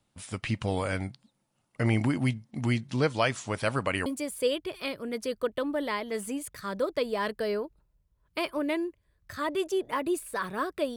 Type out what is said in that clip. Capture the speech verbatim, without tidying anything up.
the people. And I mean, we we we live life with everybody. मुंहिंजे सेठ ऐं उन जे कुटुंब लाइ लज़ीज़ खाधो तयारु कयो ऐं उन्हनि खाधे जी ॾाढी साराह कई।